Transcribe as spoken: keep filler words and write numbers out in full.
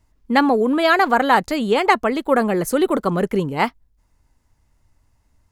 நம்ம உண்மையான வரலாற்ற ஏன்டா பள்ளிக்கூடங்கள்ல சொல்லிக் கொடுக்க மறுக்கறீங்க?